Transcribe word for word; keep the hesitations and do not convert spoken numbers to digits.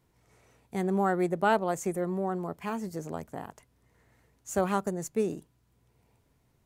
And the more I read the Bible, I see there are more and more passages like that. So how can this be?